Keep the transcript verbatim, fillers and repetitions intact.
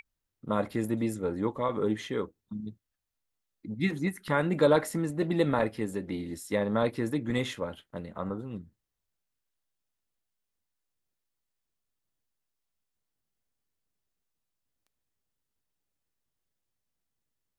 Merkezde biz varız. Yok abi, öyle bir şey yok. Biz, biz kendi galaksimizde bile merkezde değiliz. Yani merkezde güneş var. Hani anladın mı?